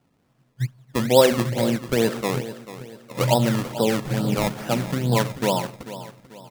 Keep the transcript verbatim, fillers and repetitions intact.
The boy became fearful. The omen told him that something was wrong.